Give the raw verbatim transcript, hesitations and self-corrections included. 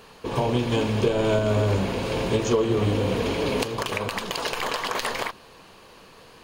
Coming and uh, enjoy your evening.